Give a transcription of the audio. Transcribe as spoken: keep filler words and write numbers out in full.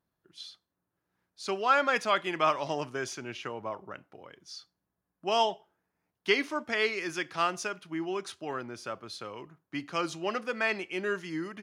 So why am I talking about all of this in a show about Rent Boys? Well, gay for pay is a concept we will explore in this episode because one of the men interviewed